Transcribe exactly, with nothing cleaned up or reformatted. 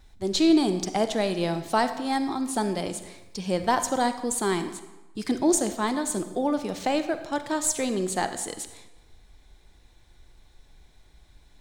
Then tune in to Edge Radio at five p.m. on Sundays to hear That's What I Call Science. You can also find us on all of your favorite podcast streaming services.